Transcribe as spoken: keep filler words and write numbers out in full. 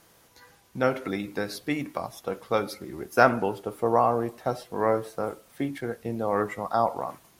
Notably, the Speedbuster closely resembles the Ferrari Testarossa featured in the original OutRun.